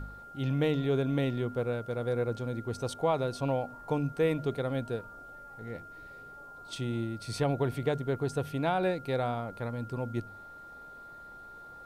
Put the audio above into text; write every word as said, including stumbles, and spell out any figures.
il meglio del meglio per, per avere ragione di questa squadra. Sono contento chiaramente perché ci, ci siamo qualificati per questa finale, che era chiaramente un obiettivo.